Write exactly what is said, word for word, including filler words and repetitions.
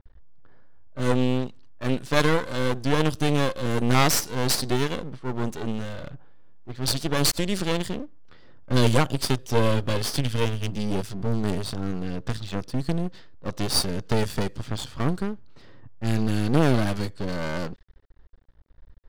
Um, en verder, uh, doe jij nog dingen uh, naast uh, studeren? Bijvoorbeeld een, uh, ik was, zit je bij een studievereniging? Uh, ja, ik zit uh, bij de studievereniging die uh, verbonden is aan uh, Technische Natuurkunde. Dat is uh, T F V Professor Franke. En uh, nou, daar heb ik uh,